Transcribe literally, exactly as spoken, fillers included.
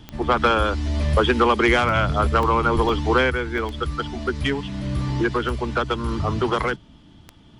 posat a la gent de la brigada a treure la neu de les voreres i dels tractes conflictius, i després hem comptat amb, amb dues rep